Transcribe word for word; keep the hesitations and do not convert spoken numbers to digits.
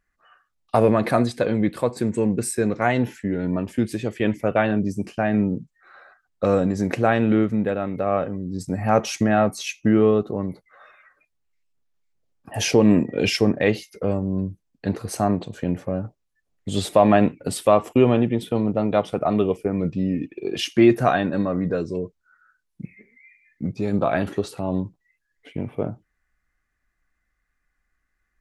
Aber man kann sich da irgendwie trotzdem so ein bisschen reinfühlen. Man fühlt sich auf jeden Fall rein in diesen kleinen, äh, in diesen kleinen Löwen, der dann da irgendwie diesen Herzschmerz spürt und ist schon, ist schon echt ähm, interessant auf jeden Fall. Also es war mein, es war früher mein Lieblingsfilm und dann gab es halt andere Filme, die äh, später einen immer wieder so, die ihn beeinflusst haben. Auf jeden Fall.